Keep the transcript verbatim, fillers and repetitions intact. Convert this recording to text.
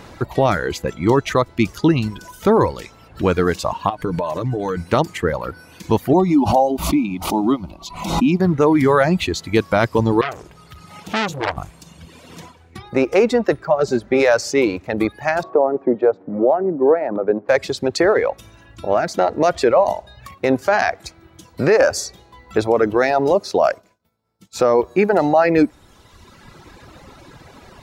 requires that your truck be cleaned thoroughly, whether it's a hopper bottom or a dump trailer, before you haul feed for ruminants, even though you're anxious to get back on the road. Here's why. The agent that causes B S C can be passed on through just one gram of infectious material. Well, that's not much at all. In fact, this is what a gram looks like. So even a minute